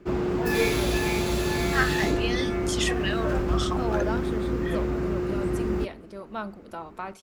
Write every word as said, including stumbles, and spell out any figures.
那海边其实没有什么好玩的。我当时是走的那种比较经典的，就曼谷到芭提